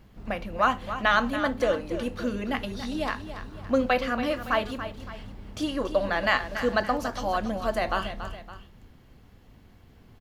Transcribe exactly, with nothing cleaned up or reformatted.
หมายถึงว่าน้ำที่มันเจิ่งอยู่ที่พื้นน่ะไอ้เหี้ยมึงไปทำให้ไฟที่ที่อยู่ตรงนั้นน่ะคือมันต้องสะท้อนมึงเข้าใจปะ